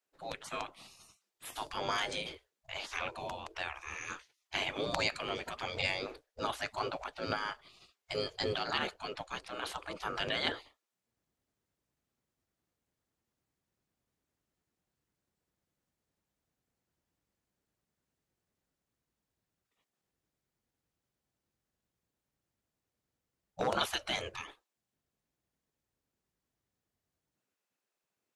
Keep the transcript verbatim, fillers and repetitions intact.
Pucho, Sopa Maggi es algo de verdad eh, muy económico también. No sé cuánto cuesta una, en, en dólares, cuánto cuesta una sopa instantánea. Uno setenta.